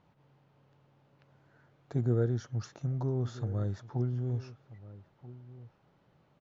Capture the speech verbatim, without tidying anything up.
ты говоришь мужским голосом а используешь